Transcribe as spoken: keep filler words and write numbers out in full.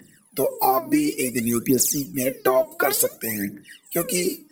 तो आप भी एक दिन यूपीएससी में टॉप कर सकते हैं, क्योंकि